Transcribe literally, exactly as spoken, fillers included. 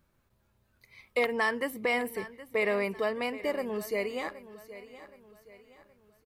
Hernández vence, pero eventualmente renunciaría.